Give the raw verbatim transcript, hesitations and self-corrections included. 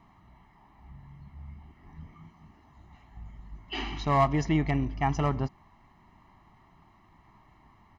So obviously you can cancel out this.